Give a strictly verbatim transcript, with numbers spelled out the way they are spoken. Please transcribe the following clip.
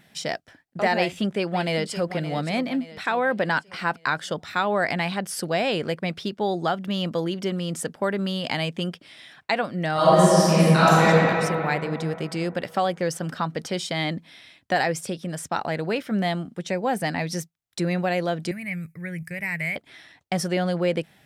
ship. That okay. I think they wanted think a token wanted woman in power, but not have actual power. And I had sway. Like, my people loved me and believed in me and supported me. And I think, I don't know, this is out there. I don't understand why they would do what they do, but it felt like there was some competition that I was taking the spotlight away from them, which I wasn't. I was just doing what I love doing and really good at it. And so the only way they